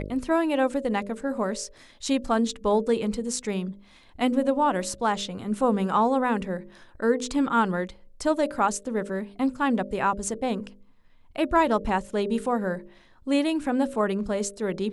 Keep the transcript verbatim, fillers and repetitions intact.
and throwing it over the neck of her horse, she plunged boldly into the stream, and with the water splashing and foaming all around her, urged him onward till they crossed the river and climbed up the opposite bank. A bridle path lay before her, leading from the fording place through a deep